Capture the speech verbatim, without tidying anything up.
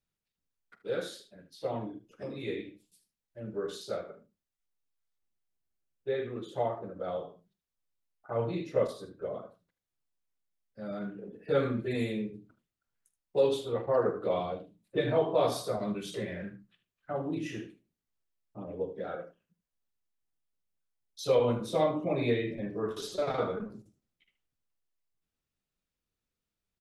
this and Psalm twenty-eight and verse seven. David was talking about how he trusted God and him being close to the heart of God can help us to understand how we should uh, look at it. So in Psalm twenty-eight and verse seven,